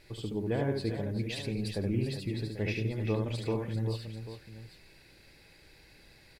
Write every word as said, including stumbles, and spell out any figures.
усугубляются экономической нестабильностью и сокращением донорского финансирования.